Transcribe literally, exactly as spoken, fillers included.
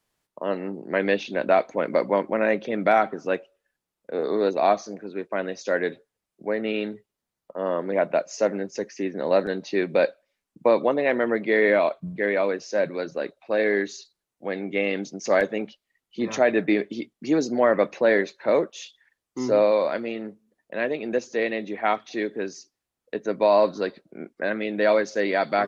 on my mission at that point. But when, when I came back, it's like, it was awesome because we finally started winning. Um, we had that seven and six season, eleven and two. But but one thing I remember Gary Gary always said was like players win games, and so I think he yeah. tried to be. He he was more of a player's coach. Mm-hmm. So I mean, and I think in this day and age you have to, because it's evolved. Like I mean, they always say yeah, back